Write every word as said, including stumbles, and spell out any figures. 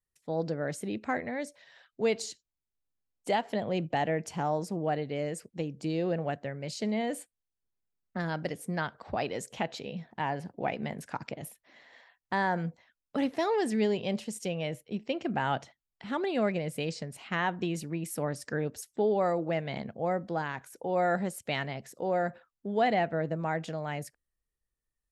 full diversity partners, which definitely better tells what it is they do and what their mission is. Uh, but it's not quite as catchy as White Men's Caucus. Um, what I found was really interesting is you think about how many organizations have these resource groups for women or Blacks or Hispanics or whatever the marginalized